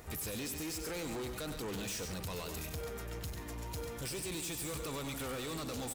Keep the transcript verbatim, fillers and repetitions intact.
Специалисты из Краевой контрольно-счетной палаты. Жители четвертого микрорайона домов